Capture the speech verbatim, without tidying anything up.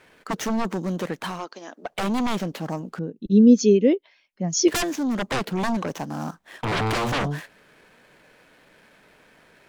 그 중요 부분들을 다 그냥 애니메이션처럼 그 이미지를 그냥 시간 순으로 빨리 돌리는 거잖아. 그렇게 해서 아,